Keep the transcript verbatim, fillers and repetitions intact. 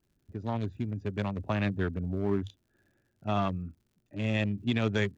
As long as humans have been on the planet, there have been wars. Um, and, you know, the